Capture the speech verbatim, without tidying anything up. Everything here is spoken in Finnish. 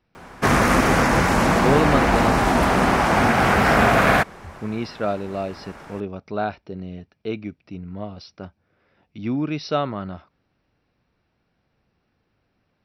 Kolmantena, kun israelilaiset olivat lähteneet Egyptin maasta, juuri samana